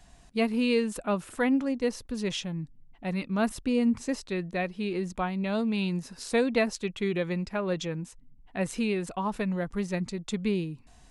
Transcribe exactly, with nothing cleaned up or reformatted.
Yet he is of friendly disposition, and it must be insisted that he is by no means so destitute of intelligence as he is often represented to be.